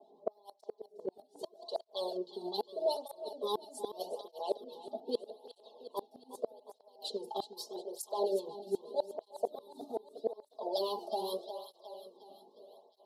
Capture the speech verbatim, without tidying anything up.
And to microwave bombs and collection is absolutely stunning. A laptop.